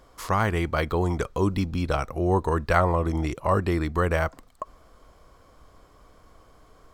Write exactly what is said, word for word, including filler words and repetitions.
Friday by going to O D B dot org or downloading the Our Daily Bread app